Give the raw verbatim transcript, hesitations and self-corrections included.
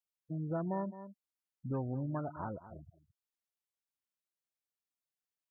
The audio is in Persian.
اون زمان دومی مال الان.